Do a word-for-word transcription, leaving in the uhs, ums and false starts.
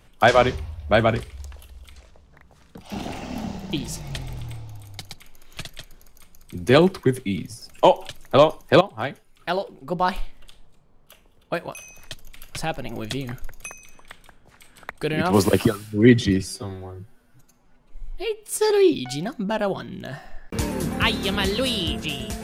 Bye, buddy. Bye, buddy. Easy. Dealt with ease. Oh, hello, hello, hi. Hello, goodbye. Wait, what? What's happening with you? Good enough? It was like Luigi, someone. It's a Luigi, number one. I am a Luigi.